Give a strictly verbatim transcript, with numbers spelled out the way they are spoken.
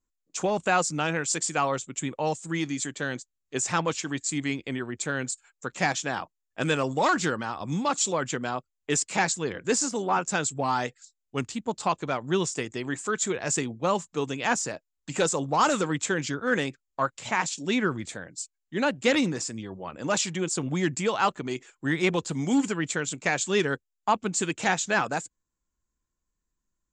twelve thousand nine hundred sixty dollars between all three of these returns is how much you're receiving in your returns for cash now. And then a larger amount, a much larger amount, is cash later. This is a lot of times why when people talk about real estate, they refer to it as a wealth building asset, because a lot of the returns you're earning are cash later returns. You're not getting this in year one unless you're doing some weird deal alchemy where you're able to move the returns from cash later up into the cash now. That's